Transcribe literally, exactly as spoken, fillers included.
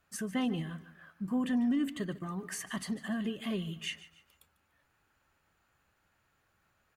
Pennsylvania, Gordon moved to the Bronx at an early age.